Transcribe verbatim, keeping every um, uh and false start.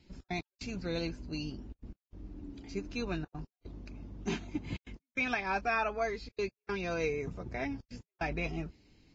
She's really sweet. She's Cuban though. Seems like outside of work, she'll get on your ass, okay? She's like that.